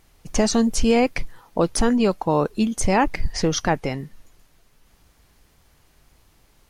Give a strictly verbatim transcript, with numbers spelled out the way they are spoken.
Itsasontziek Otxandioko iltzeak zeuzkaten.